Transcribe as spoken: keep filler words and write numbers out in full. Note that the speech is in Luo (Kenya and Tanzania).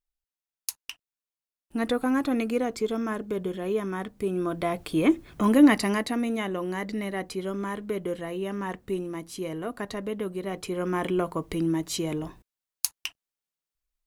Ng'ato ka ng'ato nigi ratiro mar bedo raia mar piny modakie. Onge ng'ato ang'ata minyalo ng'adne ratiro mar bedo raia mar piny machielo kata bedo gi ratiro mar loko piny machielo.